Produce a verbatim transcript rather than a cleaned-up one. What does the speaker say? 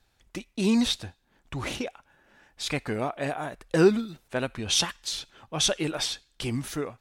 Det eneste, du her skal gøre, er at adlyde, hvad der bliver sagt, og så ellers gennemføre